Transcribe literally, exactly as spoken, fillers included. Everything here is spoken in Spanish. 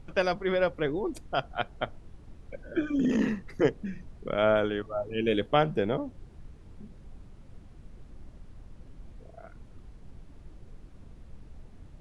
Esta es la primera pregunta. Vale, vale. El elefante, ¿no?